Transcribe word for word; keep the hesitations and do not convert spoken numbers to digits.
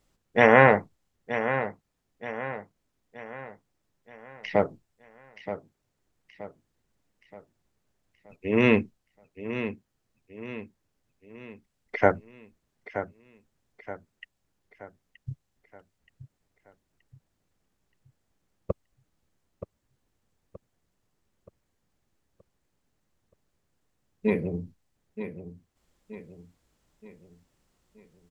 อ่าอ่าอ่าอ่าอ่าครับครับครับครับอืมอืมอืมอืมครับครับครับครับครับครับอืมอืมอืมอืมอืมอืมอืมอืม